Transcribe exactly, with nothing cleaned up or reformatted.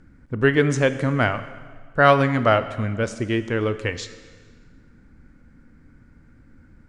The brigands had come out, prowling about to investigate their location.